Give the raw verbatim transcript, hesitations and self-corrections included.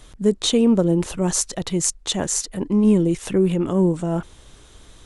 The Chamberlain thrust at his chest and nearly threw him over.